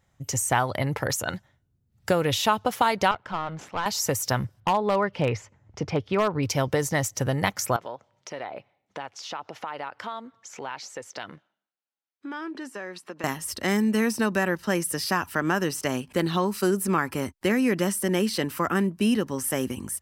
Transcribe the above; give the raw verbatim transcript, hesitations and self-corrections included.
to sell in person. Go to shopify.com slash system, all lowercase, to take your retail business to the next level today. That's shopify.com slash system. Mom deserves the best, and there's no better place to shop for Mother's Day than Whole Foods Market. They're your destination for unbeatable savings.